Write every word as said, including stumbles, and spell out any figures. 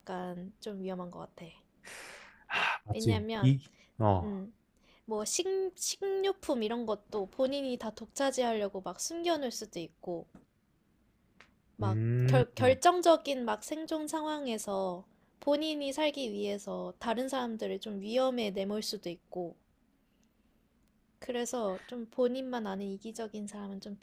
약간 좀 위험한 것 같아. 맞지. 왜냐면 이, 어, 음, 뭐 식, 식료품 이런 것도 본인이 다 독차지하려고 막 숨겨놓을 수도 있고 막 음, 결, 결정적인 막 생존 상황에서 본인이 살기 위해서 다른 사람들을 좀 위험에 내몰 수도 있고 그래서 좀 본인만 아는 이기적인 사람은 좀